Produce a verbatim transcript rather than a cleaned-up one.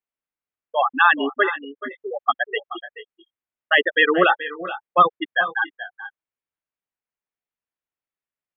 ก่อนหน้านี้ก็ยังไม่ได้ตัวปกติปกติใครจะไปรู้ล่ะว่าคิดแบบนั้น